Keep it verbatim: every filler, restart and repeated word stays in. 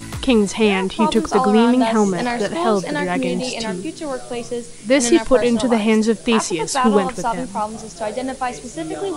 King's hand, he took the gleaming helmet that held the dragon's teeth. This he put into the hands of Theseus, who went with him.